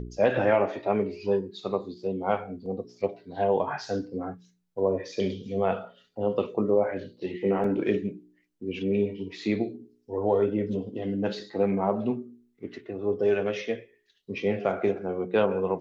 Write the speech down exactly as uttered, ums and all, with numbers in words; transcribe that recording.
ساعتها هيعرف يتعامل ازاي ويتصرف ازاي معاهم زي ما انت اتصرفت معاه واحسنت معاه. هو يحسن، انما هيفضل كل واحد يكون عنده ابن يرميه ويسيبه، وهو يجي ابنه يعمل نفس الكلام مع ابنه، وتبقى دايرة ماشية. مش هينفع كده، احنا كده بنضرب